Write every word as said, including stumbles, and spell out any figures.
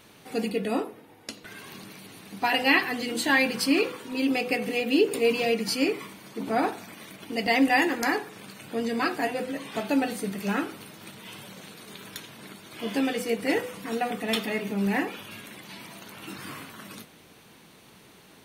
கொதிக்கட்டும். பாருங்க அஞ்சு நிமிஷம் ஆயிடுச்சு. மீல் மேக்கர் கிரேவி ரெடி ஆயிடுச்சு. இப்போ இந்த டைம்ல நம்ம கொஞ்சமா கருவேப்பிலை கொத்தமல்லி சேர்த்துக்கலாம். கொத்தமல்லி சேர்த்து நல்லா ஒரு கலரி கலரிக்கோங்க.